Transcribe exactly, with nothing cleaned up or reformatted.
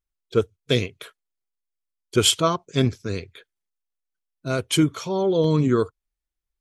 to think, to stop and think, uh, to call on your